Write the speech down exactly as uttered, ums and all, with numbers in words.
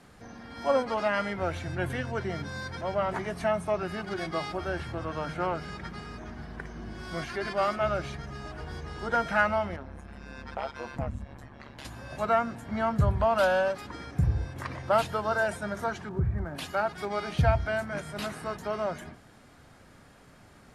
خودم دور همی باشیم، رفیق بودیم، ما با هم دیگه چند سال رفیق بودیم، با خودش با داداشاش مشکلی با هم نداشتیم. بودم تنها میام، بعد گفت خودم میام دنبالش، بعد دوباره اسمساش تو گوشیمه، بعد دوباره شب بهم اسمس داد داداش